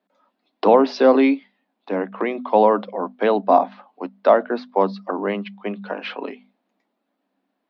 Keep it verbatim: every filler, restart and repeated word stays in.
Dorsally they are cream-colored or pale buff, with darker spots arranged quincunxally.